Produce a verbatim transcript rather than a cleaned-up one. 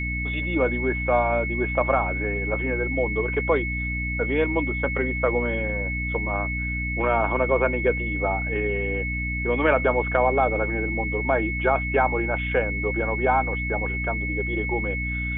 positiva di questa, di questa frase, la fine del mondo, perché poi la fine del mondo è sempre vista come, insomma, una, una cosa negativa, e secondo me l'abbiamo scavallata la fine del mondo, ormai già stiamo rinascendo piano piano, stiamo cercando di capire come